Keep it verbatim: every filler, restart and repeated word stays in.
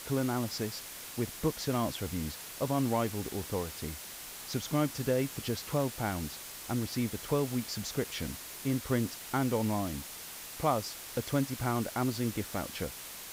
critical analysis with books and arts reviews of unrivaled authority. Subscribe today for just twelve pounds and receive a twelve-week subscription in print and online, plus a twenty pounds Amazon gift voucher.